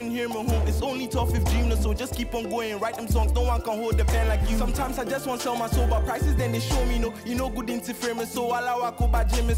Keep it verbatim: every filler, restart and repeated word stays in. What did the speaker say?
Hear me home, it's only tough if dreaming, so just keep on going. Write them songs, no one can hold the pen like you. Sometimes I just want to sell my soul, but prices then they show me no, you know good interference. So allow I go by James.